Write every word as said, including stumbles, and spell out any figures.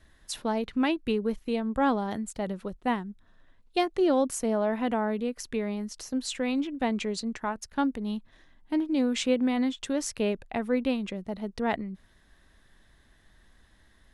His flight might be with the umbrella instead of with them. Yet the old sailor had already experienced some strange adventures in Trot's company, and knew she had managed to escape every danger that had threatened.